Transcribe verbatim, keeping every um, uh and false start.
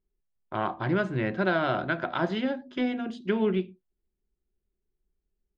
あ、ありますね。ただ、なんかアジア系の料理